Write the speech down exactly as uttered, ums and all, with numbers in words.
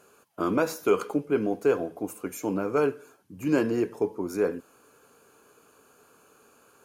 Un master complémentaire en construction navale d'une année est proposé à l'université.